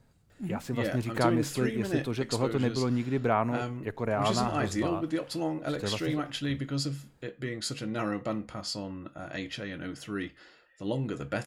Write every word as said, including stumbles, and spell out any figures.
Já si vlastně říkám, jestli, jestli to, že tohle to nebylo nikdy bráno um, jako reálná hrozba.